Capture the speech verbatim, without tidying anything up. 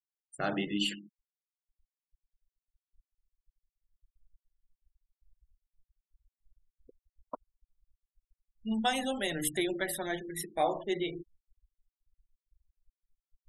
sabe? Eles mais ou menos tem um personagem principal que ele